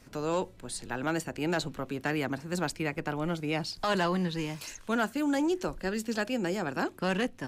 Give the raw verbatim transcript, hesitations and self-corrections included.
Todo, pues el alma de esta tienda, su propietaria, Mercedes Bastida. ¿Qué tal? Buenos días. Hola, buenos días. Bueno, hace un añito que abristeis la tienda ya, ¿verdad? Correcto.